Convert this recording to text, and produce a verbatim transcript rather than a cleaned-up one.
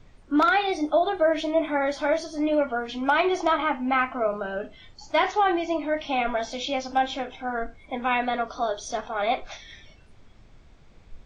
Mine is an older version than hers. Hers is a newer version. Mine does not have macro mode. So that's why I'm using her camera, so she has a bunch of her environmental club stuff on it.